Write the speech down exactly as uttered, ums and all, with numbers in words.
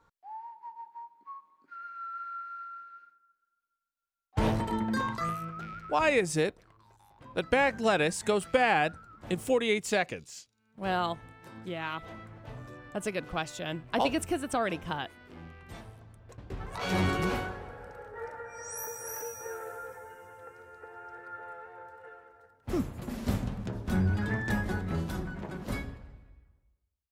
Why is it that bagged lettuce goes bad in forty-eight seconds? Well, yeah. That's a good question. I oh. think it's because it's already cut.